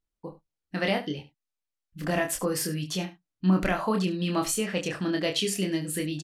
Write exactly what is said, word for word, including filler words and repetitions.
Вряд ли. В городской суете мы проходим мимо всех этих многочисленных заведений